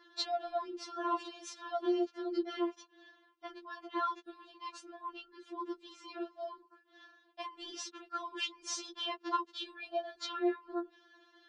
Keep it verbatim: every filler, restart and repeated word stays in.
Short of going to office early to the bed, and went out early next morning before the vizier awoke, and these precautions he kept up during an entire month.